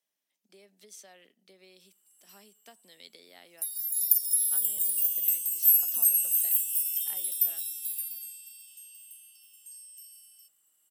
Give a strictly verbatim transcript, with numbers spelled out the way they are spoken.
det visar, det vi hitt, har hittat nu i dig är ju att anledningen till varför du inte vill släppa taget om det är ju för att